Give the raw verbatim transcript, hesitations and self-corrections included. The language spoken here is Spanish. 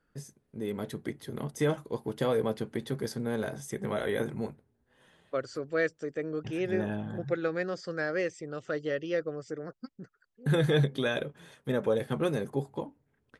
Es de Machu Picchu, ¿no? Sí, has escuchado de Machu Picchu, que es una de las siete maravillas del mundo. Por supuesto, y tengo que ir o por Claro. lo menos una vez, si no fallaría como ser humano. Claro. Mira, por ejemplo, en el Cusco.